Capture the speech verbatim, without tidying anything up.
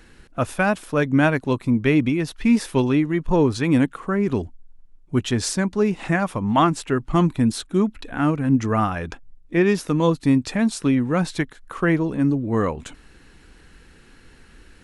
A fat, phlegmatic-looking baby is peacefully reposing in a cradle, which is simply half a monster pumpkin scooped out and dried. It is the most intensely rustic cradle in the world.